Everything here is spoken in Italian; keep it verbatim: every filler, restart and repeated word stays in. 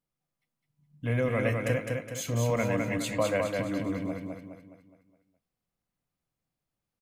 Le loro lettere sono ora nel principale archivio governamentale.